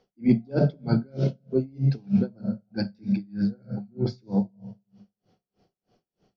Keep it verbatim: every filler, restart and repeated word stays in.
Ibi byatumaga bo bitonda bagategereza umunsi wa